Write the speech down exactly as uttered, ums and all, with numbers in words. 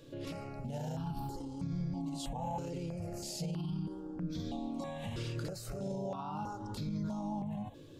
Nothing is what it seems, 'cause we're walking on